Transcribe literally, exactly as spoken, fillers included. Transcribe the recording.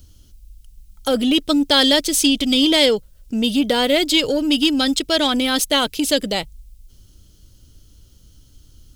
अगली पंगताला च सीट नेईं लैओ। मिगी डर ऐ जे ओह् मिगी मंच पर औने आस्तै आखी सकदा ऐ।